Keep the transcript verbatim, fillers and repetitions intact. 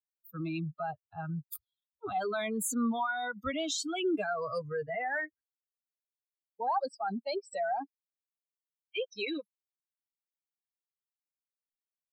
for me. But um, anyway, I learned some more British lingo over there. Well, that was fun. Thanks, Sarah. Thank you.